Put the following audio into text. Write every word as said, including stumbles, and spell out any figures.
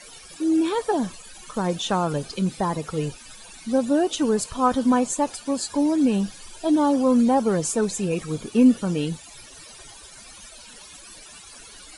"Never!" cried Charlotte emphatically. "The virtuous part of my sex will scorn me, and I will never associate with infamy."